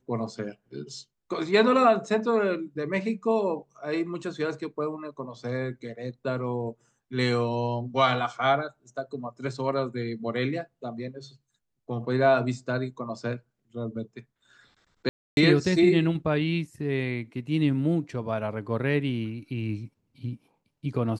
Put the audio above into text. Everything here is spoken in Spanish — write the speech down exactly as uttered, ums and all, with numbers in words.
conocer. Yéndolo al centro de, de México, hay muchas ciudades que puede uno conocer: Querétaro, León, Guadalajara, está como a tres horas de Morelia, también es como para ir a visitar y conocer realmente. Sí, Pero, ustedes sí, tienen un país eh, que tiene mucho para recorrer y, y, y, y conocer.